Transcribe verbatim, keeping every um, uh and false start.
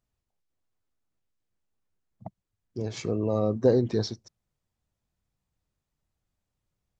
ماشي، يلا ابدأ انت يا ستي.